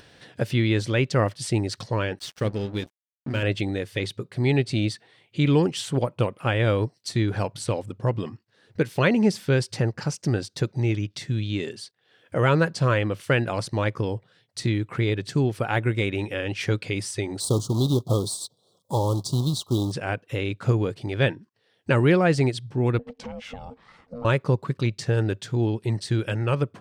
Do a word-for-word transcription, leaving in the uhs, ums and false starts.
A few years later, after seeing his clients struggle with managing their Facebook communities, he launched SWOT dot io to help solve the problem. But finding his first ten customers took nearly two years. Around that time, a friend asked Michael to create a tool for aggregating and showcasing social media posts on T V screens at a co-working event. Now, realizing its broader potential, Michael quickly turned the tool into another